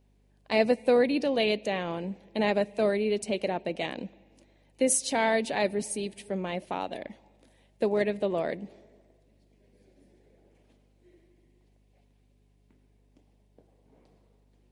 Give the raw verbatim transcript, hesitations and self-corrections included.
I have authority to lay it down, and I have authority to take it up again. This charge I have received from my Father. The word of the Lord.